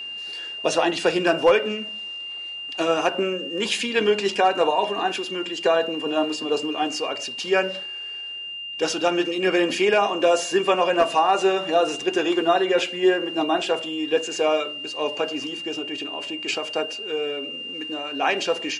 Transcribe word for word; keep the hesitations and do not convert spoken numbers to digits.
was wir eigentlich verhindern wollten. Äh, hatten nicht viele Möglichkeiten, aber auch Einschussmöglichkeiten, von daher mussten wir das null eins so akzeptieren. Das so dann mit einem individuellen Fehler, und das sind wir noch in der Phase, ja, das dritte Regionalligaspiel mit einer Mannschaft, die letztes Jahr bis auf Patti Siefkes natürlich den Aufstieg geschafft hat, äh, mit einer Leidenschaft gespielt.